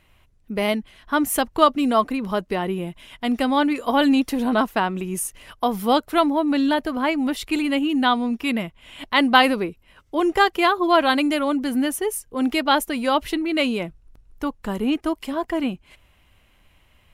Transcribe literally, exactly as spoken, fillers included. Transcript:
बहन, हम सबको अपनी नौकरी बहुत प्यारी है and come on, we all need to run our families. और वर्क फ्रॉम होम मिलना तो भाई मुश्किल ही नहीं, नामुमकिन है। एंड बाय द वे, उनका क्या हुआ रनिंग देयर ओन बिजनेसेस? उनके पास तो ये ऑप्शन भी नहीं है। तो करें तो क्या करें?